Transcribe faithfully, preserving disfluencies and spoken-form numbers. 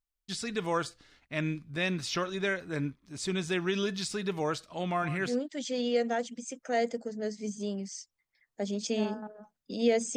religiously divorced, and then shortly there, then as soon as they religiously divorced, Omar and Hirsi. Muito de andar de bicicleta com os meus vizinhos. A gente ia